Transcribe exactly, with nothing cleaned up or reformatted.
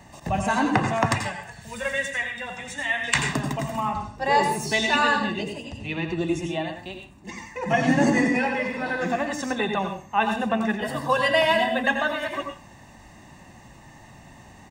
प्रशांत उधर में स्पेलिंग क्या होती है उसने एम लिख दिया पटमा स्पेलिंग की जरूरत नहीं ये भाई तू गली से लिया ना केक भाई मेरा मेरा बेटी वाला जो था ना जिससे मैं लेता हूं आज उसने बंद कर दिया इसको खोले ना यार डब्बा में खुद